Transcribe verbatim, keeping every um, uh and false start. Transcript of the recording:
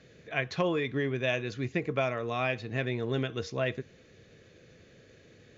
I totally agree with that. As we think about our lives and having a limitless life,